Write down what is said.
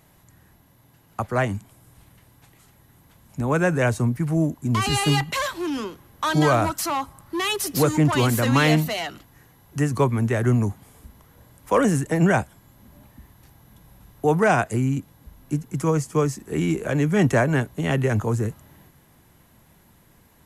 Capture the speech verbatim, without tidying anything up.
applying. Now, whether there are some people in the system who are working to undermine this government, I don't know. For instance, Enra, Obra, it, it was it was a, an event, and I was